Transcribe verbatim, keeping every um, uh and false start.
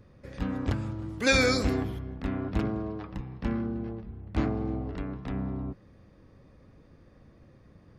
Blue.